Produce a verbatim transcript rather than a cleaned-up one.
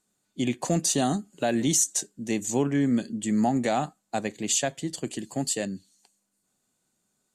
Il contient la liste des volumes du manga avec les chapitres qu'ils contiennent.